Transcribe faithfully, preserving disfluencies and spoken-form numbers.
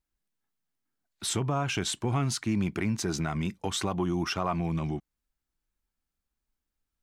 Sobáše s pohanskými princeznami oslabujú Šalamúnovu